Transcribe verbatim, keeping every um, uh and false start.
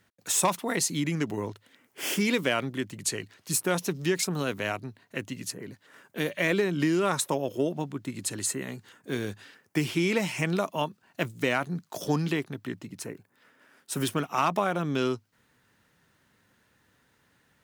Software is eating the world. Hele verden bliver digital. De største virksomheder i verden er digitale. Alle ledere står og råber på digitalisering. Det hele handler om, at verden grundlæggende bliver digital. Så hvis man arbejder med